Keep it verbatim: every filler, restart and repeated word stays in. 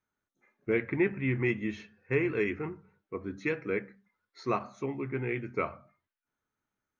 Wy knipperje middeis heel even, want de jetlag slacht sûnder genede ta.